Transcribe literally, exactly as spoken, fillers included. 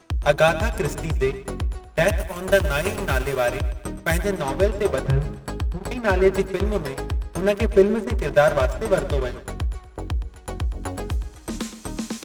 Agatha Christie J death on the Nile नाले वारे पंहिंजे नॉवेल ते ॿधल हुई नाले जी फिल्म में हुनखे फिल्म जे किरदार वास्ते वरितो वियो।